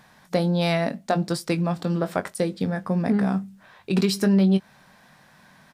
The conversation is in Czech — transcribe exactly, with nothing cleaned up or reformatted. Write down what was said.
Stejně tam to stigma v tomhle fakt cítím jako mega. Hmm. I když to není